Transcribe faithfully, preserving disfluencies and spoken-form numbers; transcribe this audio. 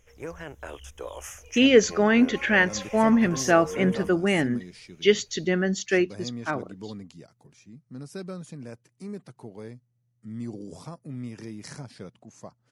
He is going to transform himself into the wind just to demonstrate his powers. מנסה באנשים להתאים את הקורא מרוחה ומריחה של התקופה,